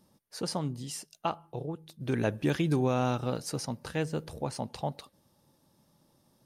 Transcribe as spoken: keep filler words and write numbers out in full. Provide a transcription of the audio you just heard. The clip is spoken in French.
soixante-dix A route de la Biridoire, soixante-treize, trois cent trente,